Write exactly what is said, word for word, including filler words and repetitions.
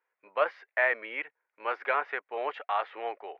بس اے میر مژگاں سے پونچھ آنسوؤں کو.